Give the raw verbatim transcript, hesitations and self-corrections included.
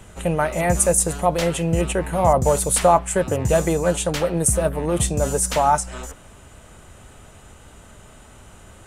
And my ancestors probably engineered your car, boy, so stop tripping. Debbie Lynch and witness the evolution of this class.